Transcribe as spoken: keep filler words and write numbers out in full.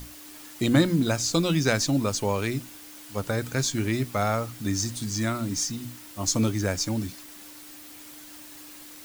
Et même la sonorisation de la soirée va être assurée par des étudiants ici en sonorisation des